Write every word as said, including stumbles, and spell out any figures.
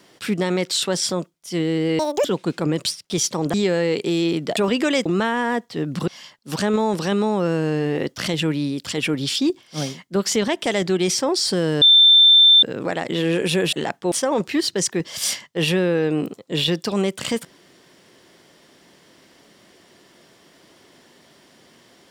plus d'un mètre soixante, euh, donc quand même qui est standard. Euh, et je rigolais, mat, brune, vraiment, vraiment euh, très jolie, très jolie fille. Oui. Donc c'est vrai qu'à l'adolescence, euh, euh, voilà, je, je, je la pose ça en plus parce que je, je tournais très